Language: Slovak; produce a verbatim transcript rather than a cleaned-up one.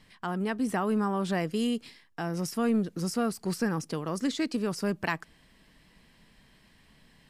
Ale mňa by zaujímalo, že aj vy so, svojím, so svojou skúsenosťou rozlišujete vy o svojej praxi